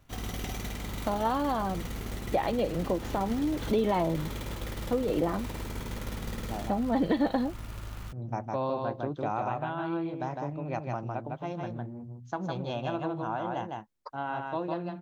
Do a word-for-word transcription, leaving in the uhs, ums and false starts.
Sau đó trải nghiệm cuộc sống đi làm thú vị lắm. Giống mình. Bà bà cô bà chủ chợ bà nói bà cũng gặp mình, bà cũng thấy mình sống nhẹ nhàng á, bà cũng hỏi là à, cố gắng